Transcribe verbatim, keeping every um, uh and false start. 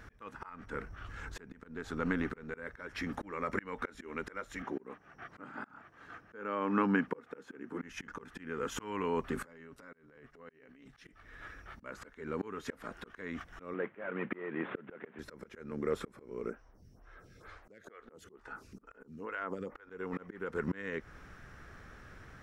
Todd Hunter, se dipendesse da me li prenderei a calci in culo alla prima occasione, te l'assicuro. Ah, però non mi importa se ripulisci il cortile da solo o ti fai aiutare dai tuoi amici. Basta che il lavoro sia fatto, ok? Non leccarmi i piedi, so già che ti sto facendo un grosso favore. D'accordo, ascolta. Ora vado a prendere una birra per me e...